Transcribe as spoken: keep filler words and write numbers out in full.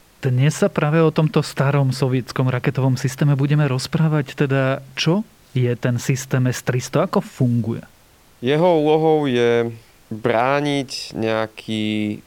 Dnes sa práve o tomto starom sovietskom raketovom systéme budeme rozprávať. Teda, čo je ten systém es tristo? Ako funguje? Jeho úlohou je brániť nejaký